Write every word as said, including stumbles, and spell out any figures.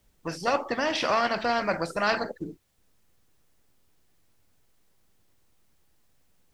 بالظبط ماشي، اه انا فاهمك، بس انا عايزك